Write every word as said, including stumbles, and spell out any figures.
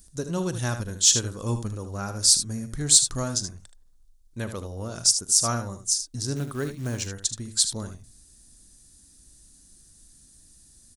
That no inhabitant should have opened a lattice may appear surprising. Nevertheless, that silence is in a great measure to be explained.